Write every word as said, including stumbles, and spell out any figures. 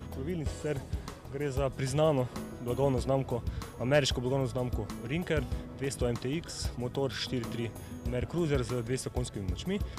Plovilni sicer gre za priznano blagovno znamko, ameriško blagovno znamko Rinker, dvesto M T X, motor štiri tri Mercruiser z dvesto konjskimi močmi.